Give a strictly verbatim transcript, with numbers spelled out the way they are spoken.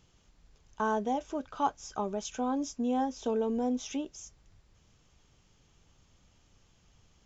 Are There Food Courts Or restaurants near Solomon Streets